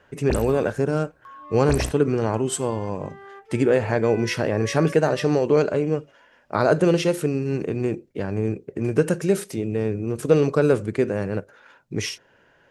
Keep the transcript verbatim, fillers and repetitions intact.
بيتي من اولها لاخرها، وانا مش طالب من العروسه تجيب اي حاجه، ومش ه... يعني مش هعمل كده علشان موضوع القايمه. على قد ما انا شايف ان ان يعني ان ده تكلفتي، ان المفروض انا مكلف بكده، يعني انا مش